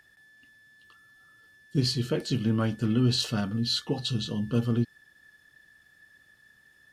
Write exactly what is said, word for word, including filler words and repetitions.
This effectively made the Lewis family squatters on Beverly.